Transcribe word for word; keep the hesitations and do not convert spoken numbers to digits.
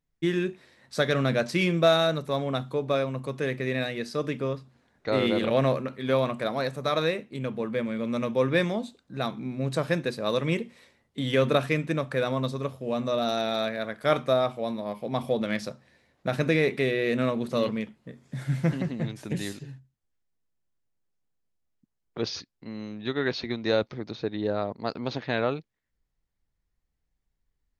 sacar una cachimba, nos tomamos unas copas, unos cócteles que tienen ahí exóticos. Claro, Y claro. luego, no- no- y luego nos quedamos ahí hasta tarde y nos volvemos. Y cuando nos volvemos, la, mucha gente se va a dormir y otra gente nos quedamos nosotros jugando a, la- a las cartas, jugando a ju- más juegos de mesa. La gente que, que no nos gusta Mm, dormir. entendible. Pues mm, yo creo que sí que un día perfecto sería, más, más en general,